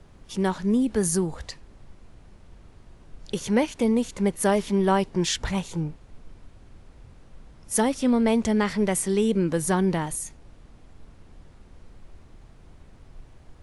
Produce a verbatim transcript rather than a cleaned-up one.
ich noch nie besucht. Ich möchte nicht mit solchen Leuten sprechen. Solche Momente machen das Leben besonders.